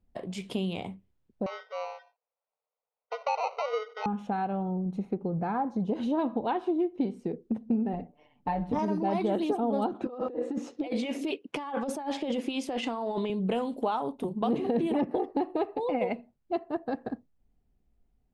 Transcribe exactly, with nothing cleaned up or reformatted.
de quem é. Acharam dificuldade de achar? Eu acho difícil, né? A Cara, não é dificuldade de achar difícil. um Você... ator desse É tipo. difí... Cara, você acha que é difícil achar um homem branco alto? Bota uma peruca. É.